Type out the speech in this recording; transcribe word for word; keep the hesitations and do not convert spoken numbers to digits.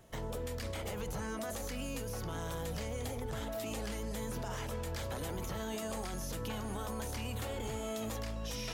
Every time I see you smiling, feeling inspired. Now let me tell you once again what my secret is. Shh,